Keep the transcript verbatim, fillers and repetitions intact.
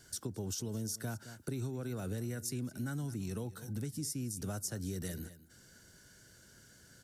Biskupov Slovenska prihovorila veriacim na nový rok dvetisícdvadsaťjeden.